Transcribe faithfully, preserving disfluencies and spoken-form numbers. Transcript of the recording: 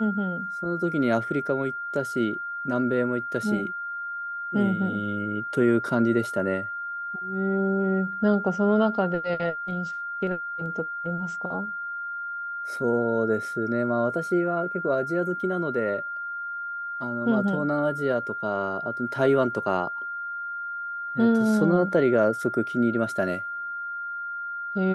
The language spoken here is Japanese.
うんうん。その時にアフリカも行ったし、南米も行ったうんし、えうんうーという感じでしたね。ん。へえ、なんかその中で印象的なポイントありますか？そうですね。まあ私は結構アジア好きなので、あの、まあ東うんう南アジアとか、あと台湾とか、えっと、そのん。うあたりがすごく気に入りましたね。ん。へ